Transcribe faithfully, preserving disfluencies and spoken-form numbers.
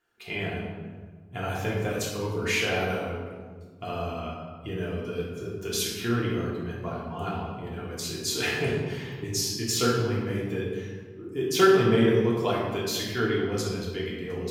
can. And I think that's overshadowed, uh, you know, the, the, the security argument by a mile. You know, it's, it's, it's, it's certainly made that, it certainly made it look like that security wasn't as big a deal as